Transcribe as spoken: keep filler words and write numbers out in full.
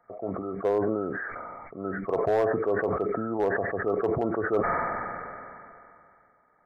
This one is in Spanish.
cumplir todos mis, mis propósitos, objetivos, hasta cierto punto ser